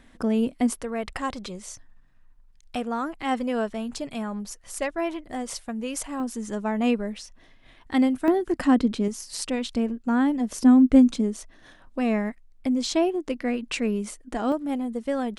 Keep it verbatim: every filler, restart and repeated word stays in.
ugly as the red cottages. A long avenue of ancient elms separated us from these houses of our neighbors, and in front of the cottages stretched a line of stone benches where, in the shade of the great trees, the old men of the village